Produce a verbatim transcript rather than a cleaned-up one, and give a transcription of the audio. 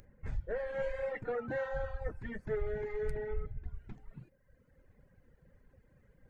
et qu'on a sucé.